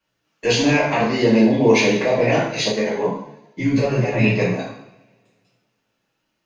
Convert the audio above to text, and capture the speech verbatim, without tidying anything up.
Esne ardien egungo sailkapena, esaterako, hiru taldetan egiten da.